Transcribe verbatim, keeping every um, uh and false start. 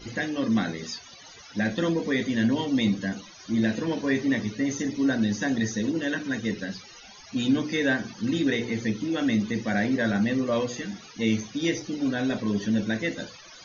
están normales. La trombopoietina no aumenta y la trombopoietina que esté circulando en sangre se une a las plaquetas y no queda libre efectivamente para ir a la médula ósea y estimular la producción de plaquetas.